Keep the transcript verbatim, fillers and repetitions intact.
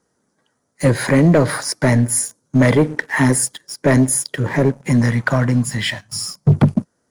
A friend of Spence, Merrick asked Spence to help in the recording sessions.